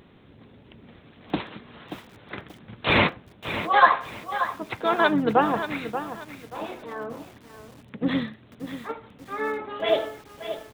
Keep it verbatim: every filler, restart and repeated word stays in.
What's going on in the box? I don't know.